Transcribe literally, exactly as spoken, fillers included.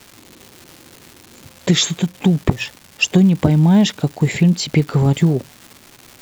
ты что то тупишь что не поймаешь какой фильм тебе говорю